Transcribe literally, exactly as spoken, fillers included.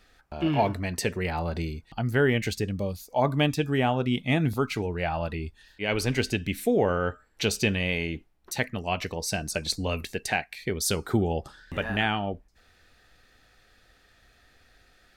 uh, mm. augmented reality. I'm very interested in both augmented reality and virtual reality. I was interested before just in a technological sense. I just loved the tech. It was so cool. But yeah. now